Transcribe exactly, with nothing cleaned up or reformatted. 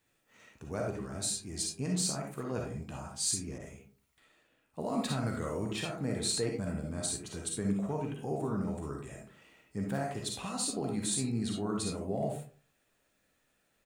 The web address is insight for living dot c a. A long time ago, Chuck made a statement and a message that's been quoted over and over again. In fact, it's possible you've seen these words in a wall.